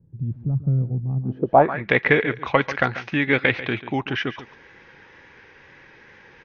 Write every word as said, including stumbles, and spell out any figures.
Die flache romanische Balkendecke im Kreuzgang stilgerecht durch gotische